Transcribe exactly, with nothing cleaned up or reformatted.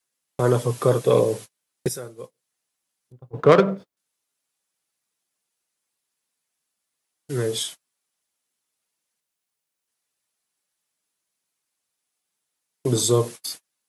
انا فكرت اه. اسال بقى. انت فكرت؟ ماشي. بالظبط.